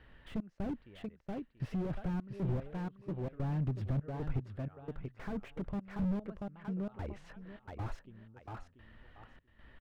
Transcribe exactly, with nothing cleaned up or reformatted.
to see a family who around its venerable head couched upon ice, asking, asking, asking.